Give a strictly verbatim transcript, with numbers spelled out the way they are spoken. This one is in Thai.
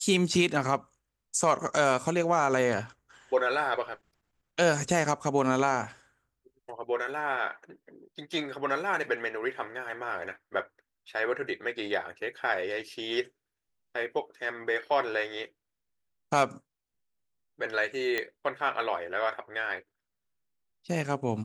ครีมชีสนะครับซอสเออเขาเรียกว่าอะไรอ่ะโบนาร่าป่ะครับเออใช่ครับคาโบนาร่าคาโบนาร่าจริงๆคาโบนาร่าเนี่ยเป็นเมนูที่ทำง่ายมากเลยนะแบบใช้วัตถุดิบไม่กี่อย่างใช้ไข่ใช้ชีสใช้พวกแฮมเบคอนอะไรอย่างนี้ครับเป็นอะไรที่ค่อนข้างอร่อยแล้วก็ทำง่ายใช่ครับผม